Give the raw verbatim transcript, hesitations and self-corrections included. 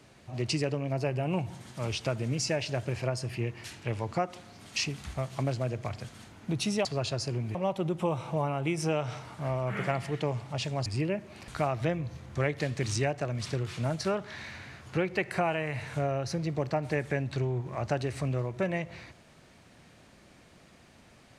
Decizia domnului Nazaire de a nu își da demisia și de a prefera să fie revocat și a mers mai departe. Decizia a fost la șase luni. Am luat-o după o analiză pe care am făcut-o așa cum am spus zile, că avem proiecte întârziate la Ministerul Finanțelor, proiecte care uh, sunt importante pentru atrageri fonduri europene,